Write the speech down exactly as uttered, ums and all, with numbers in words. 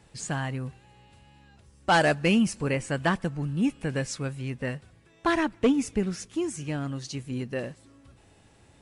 aniversário. Parabéns por essa data bonita da sua vida. Parabéns pelos quinze anos de vida.